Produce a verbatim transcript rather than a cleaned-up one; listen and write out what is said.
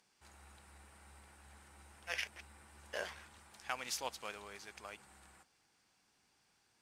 Actually, yeah. How many slots, by the way? Is it like